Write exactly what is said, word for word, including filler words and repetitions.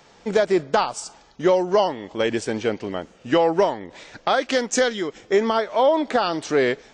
that it does. You're wrong, ladies and gentlemen. You're wrong. I can tell you, in my own country,